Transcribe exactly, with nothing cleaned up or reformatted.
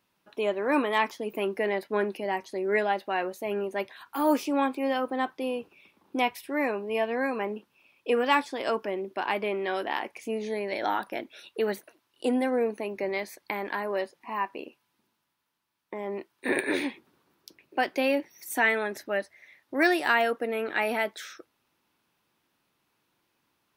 the other room, and actually, thank goodness, one kid actually realized what I was saying. He's like, oh, she wants you to open up the next room, the other room, and it was actually open, but I didn't know that, because usually they lock it. It was in the room, thank goodness, and I was happy. And, but Dave's silence was really eye-opening. I had, tr